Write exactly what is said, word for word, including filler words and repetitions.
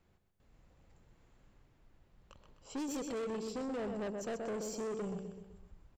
физика или химия двадцатая серия